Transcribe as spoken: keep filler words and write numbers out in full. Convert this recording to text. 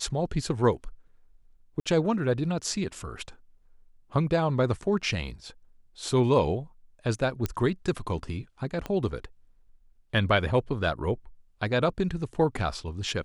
small piece of rope, which I wondered I did not see at first, hung down by the fore chains, so low as that with great difficulty I got hold of it, and by the help of that rope I got up into the forecastle of the ship.